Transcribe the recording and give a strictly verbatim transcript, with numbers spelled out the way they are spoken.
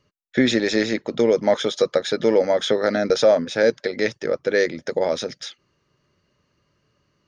Füüsilise isiku tulud maksustatakse tulumaksuga nende saamise hetkel kehtivate reeglite kohaselt.